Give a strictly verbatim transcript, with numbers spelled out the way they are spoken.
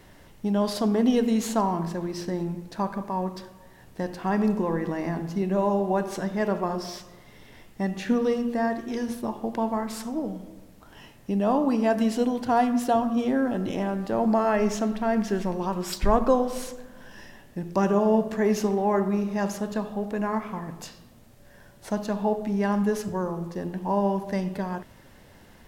You know, so many of these songs that we sing talk about that time in glory land, you know, what's ahead of us. And truly, that is the hope of our soul. You know, we have these little times down here, and, and oh my, sometimes there's a lot of struggles. But oh, praise the Lord, we have such a hope in our heart. Such a hope beyond this world. And oh, thank God.